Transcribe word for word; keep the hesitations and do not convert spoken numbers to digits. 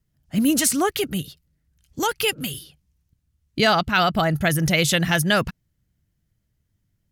I mean, just look at me. Look at me. Your PowerPoint presentation has no...